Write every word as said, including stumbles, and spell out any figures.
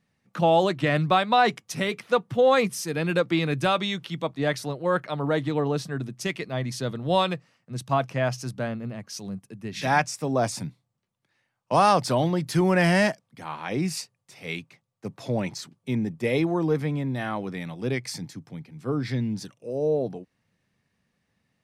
Call again by Mike. Take the points. It ended up being a W. Keep up the excellent work. I'm a regular listener to the Ticket ninety-seven point one, and this podcast has been an excellent addition. That's the lesson. Well, it's only two and a half. Guys, take the points. In the day we're living in now with analytics and two-point conversions and all the